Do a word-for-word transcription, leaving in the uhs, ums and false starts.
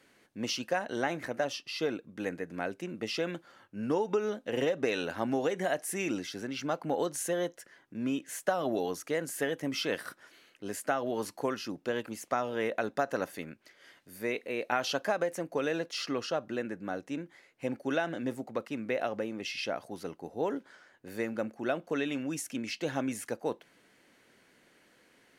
משיקה ליין חדש של בלנדד מלטים בשם נובל רבל, המורד האציל, שזה נשמע כמו עוד סרט מסטאר וורס, כן? סרט המשך לסטאר וורס כלשהו, פרק מספר אלפת אלפים. וההשקה בעצם כוללת שלושה בלנדד מלטים, הם כולם מבוקבקים ב-ארבעים ושישה אחוז אלכוהול, והם גם כולם כוללים וויסקי משתי המזקקות.